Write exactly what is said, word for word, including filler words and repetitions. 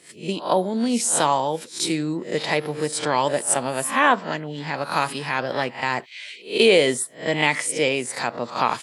the only solve to the type of withdrawal that some of us have when we have a coffee habit like that is the next day's cup of coffee.